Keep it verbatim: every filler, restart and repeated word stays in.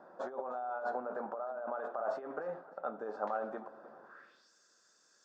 Sigo con la segunda temporada de Amar es para siempre, antes Amar en tiempo